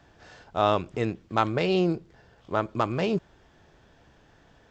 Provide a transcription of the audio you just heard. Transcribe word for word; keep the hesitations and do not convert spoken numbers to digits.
Um, and my main, my, my main